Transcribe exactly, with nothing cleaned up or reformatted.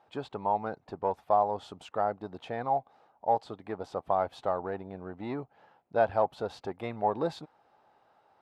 just a moment to both follow, subscribe to the channel, also to give us a five-star rating and review. That helps us to gain more listeners.